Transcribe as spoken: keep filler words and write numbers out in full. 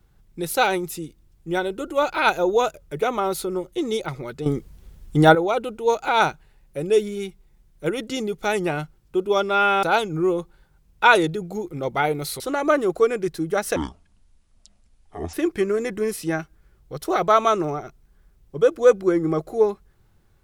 Ne saa nti, nnuane dodoɔ a ɛwɔ adwaman so no nni ahoɔden. Nyarewa dodoɔ a ɛnɛ yi ɛredi nipa nya dodoɔ na saa nnuro a yɛde gu nnɔbae no so. So na amanyɔkuo no de to dwa sɛ mfimpinu ne dunsia wɔto aba ama no a wɔbɛbuebue nnwumakuo